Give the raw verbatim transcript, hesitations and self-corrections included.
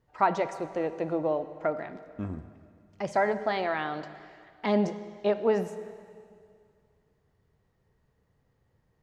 projects with the, the Google program. Mm-hmm. I started playing around, and it was